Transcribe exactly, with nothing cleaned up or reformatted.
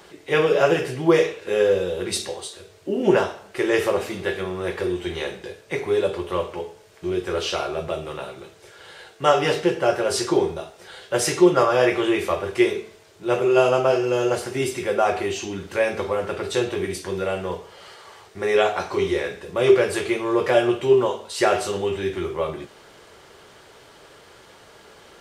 E avrete due eh, risposte. Una, che lei farà finta che non è accaduto niente, e quella purtroppo dovete lasciarla, abbandonarla. Ma vi aspettate la seconda. La seconda magari cosa vi fa? Perché la, la, la, la, la statistica dà che sul trenta quaranta per cento vi risponderanno in maniera accogliente, ma io penso che in un locale notturno si alzano molto di più le probabilità.